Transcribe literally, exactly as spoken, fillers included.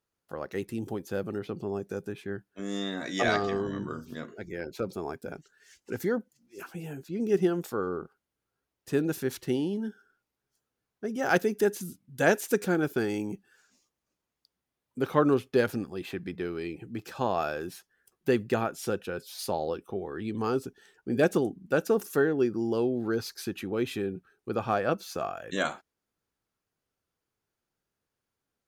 for like eighteen point seven or something like that this year. Yeah, yeah, um, I can't remember. Yep. Again, something like that. But if you're, I mean, if you can get him for ten to fifteen, yeah, I think that's that's the kind of thing the Cardinals definitely should be doing because they've got such a solid core. You might, as, I mean, that's a that's a fairly low risk situation with a high upside. Yeah.